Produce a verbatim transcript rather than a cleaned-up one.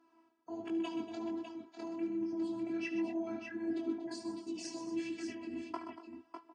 Engagement, engagement, engagement,